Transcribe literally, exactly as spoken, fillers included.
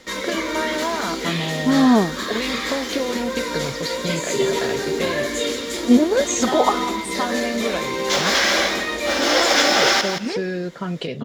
来る前はあの、うん、東京オリンピックの組織委員会で働いてて、えー、すごいさんねんぐらいかな。交通関係の